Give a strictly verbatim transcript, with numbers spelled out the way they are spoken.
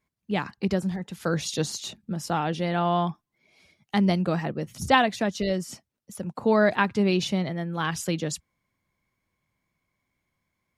yeah, it doesn't hurt to first just massage it all and then go ahead with static stretches, some core activation, and then lastly, just